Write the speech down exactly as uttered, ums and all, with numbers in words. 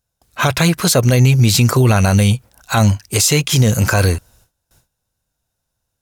हाथाइ फोसाबनायनि मिजिंखौ लानानै आं एसे गिनो ओंखारो।